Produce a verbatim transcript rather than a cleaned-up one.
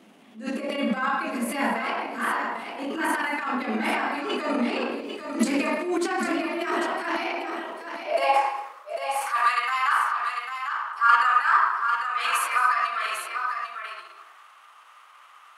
दूध के तेरे बाप के घर से आता है, इतना सारा काम क्या मैं आपके लिए करूँगी? मुझे क्या पूछा चलिए क्या रखा है?